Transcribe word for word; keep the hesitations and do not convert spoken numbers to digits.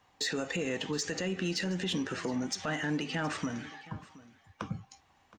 Who appeared was the debut television performance by Andy Kaufman.